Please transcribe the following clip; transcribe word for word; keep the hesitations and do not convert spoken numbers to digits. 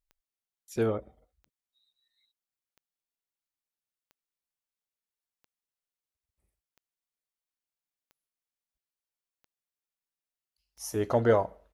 C'est vrai. C'est Canberra.